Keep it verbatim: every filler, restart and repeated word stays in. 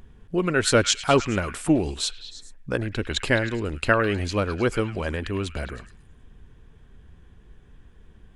Women are such out-and-out fools. Then he took his candle and, carrying his letter with him, went into his bedroom.